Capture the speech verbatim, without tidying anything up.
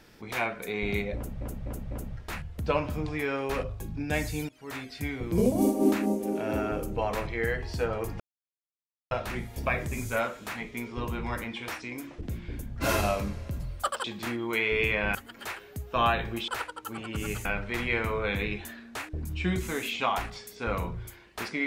We have a Don Julio nineteen forty-two uh, bottle here, so uh, we spice things up, make things a little bit more interesting. Um, should do a uh, thought we should we uh, video a truth or shot. So just give